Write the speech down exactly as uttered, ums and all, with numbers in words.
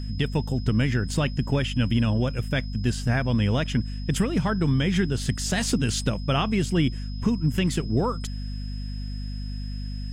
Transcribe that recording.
difficult to measure. It's like the question of, you know, what effect did this have on the election? It's really hard to measure the success of this stuff, but obviously Putin thinks it works.